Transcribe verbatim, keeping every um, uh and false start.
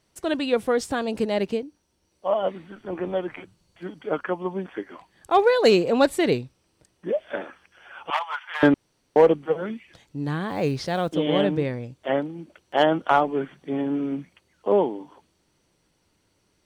It's going to be your first time in Connecticut? Oh, I was just in Connecticut two, a couple of weeks ago. Oh, really? In what city? Yeah. I was in Waterbury. Nice. Shout out to and, Waterbury. And and I was in, oh,